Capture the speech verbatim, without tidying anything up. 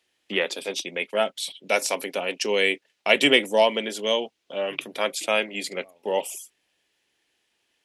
yeah, to essentially make wraps. That's something that I enjoy. I do make ramen as well um, from time to time using like broth.